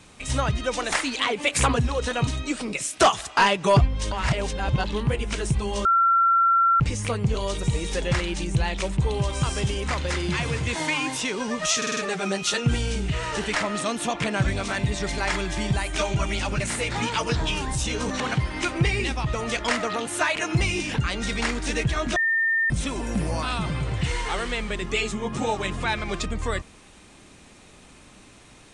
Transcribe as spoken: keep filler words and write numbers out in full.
No, you don't wanna see I vex, I'm a lord to them, you can get stuffed. I got, I'm ready for the store. Piss on yours, I say to the ladies like, of course, I believe, I believe I will defeat you, should've never mentioned me. If it comes on top and I ring a man, his reply will be like, don't worry, I will escape me, I will eat you. Wanna f*** with me? Never. Don't get on the wrong side of me. I'm giving you to the count of two, one. Uh, I remember the days we were poor when five men were tripping for a